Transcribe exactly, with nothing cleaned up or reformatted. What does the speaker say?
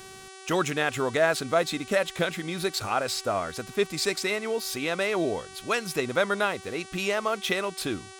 Georgia Natural Gas invites you to catch country music's hottest stars at the fifty-sixth Annual C M A Awards, Wednesday, November ninth at eight p.m. on Channel two.